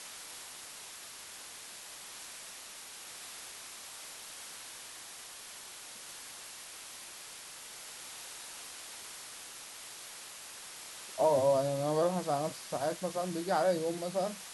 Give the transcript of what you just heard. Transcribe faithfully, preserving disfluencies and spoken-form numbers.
اه اه يعني انا ببحث على نفسي ساعات، مثلا بيجي عليا يوم مثلا